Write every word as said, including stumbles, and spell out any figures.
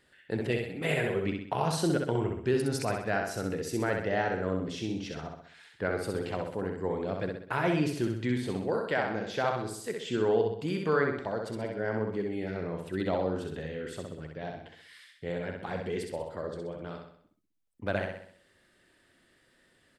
and think, man, it would be awesome to own a business like that someday. See, my dad had owned a machine shop down in Southern California growing up, and I used to do some work out in that shop as a six-year-old, deburring parts, and my grandma would give me, I don't know, three dollars a day or something like that, and I'd buy baseball cards and whatnot. But I,